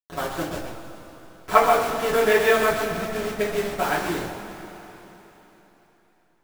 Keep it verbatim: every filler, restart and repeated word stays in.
마찬가지. 팔 맞춤기를 내려야 맞춤 기준이 생기는 거 아니에요.